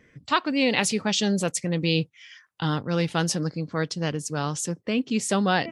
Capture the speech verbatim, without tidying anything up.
talk with you and ask you questions. That's going to be uh, really fun. So I'm looking forward to that as well. So thank you so much.